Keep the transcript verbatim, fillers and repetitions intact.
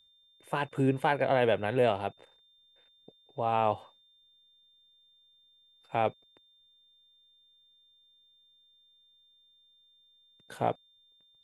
ฟาดพื้นฟาดกันอะไรแบบนั้นเลยเหรอครับว้าวครับครับ